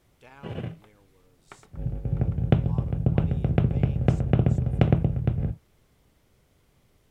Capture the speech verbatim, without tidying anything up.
down, there was a lot of money in the banks and that sort of thing.